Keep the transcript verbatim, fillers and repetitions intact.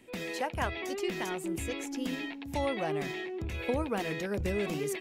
Check out the two thousand sixteen four runner. four runner durability is